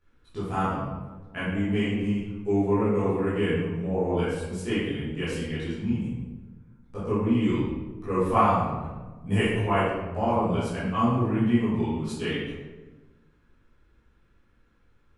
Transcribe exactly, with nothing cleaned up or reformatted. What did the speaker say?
Stefano, and we may be over and over again more or less mistaken in guessing at his meaning. But the real, profound, nay, quite bottomless and unredeemable mistake